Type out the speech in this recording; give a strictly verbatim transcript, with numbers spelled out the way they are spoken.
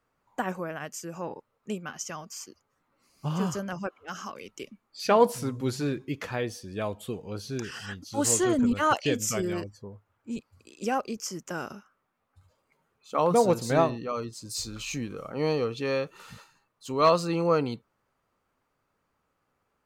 带回来之后立马消磁、啊、就真的会比较好一点。消磁不是一开始要做，而是你之后就可能间断要做，你要一直的消磁是要一直持续的，因为有些主要是因为你